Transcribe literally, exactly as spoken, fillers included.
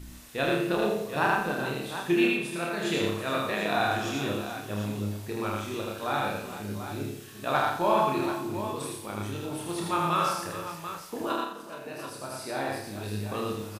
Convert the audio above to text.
Ela então rapidamente cria um estratagema. Ela pega a argila, é uma, tem uma argila clara, ela cobre o rosto com a argila como se fosse uma máscara. Uma máscara dessas faciais que de vez em quando